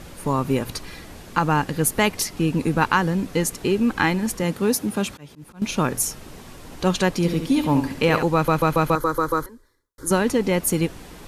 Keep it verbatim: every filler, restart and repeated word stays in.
vorwirft. Aber Respekt gegenüber allen ist eben eines der größten Versprechen von Scholz. Doch statt die Regierung eher oberflächlich sollte der C D U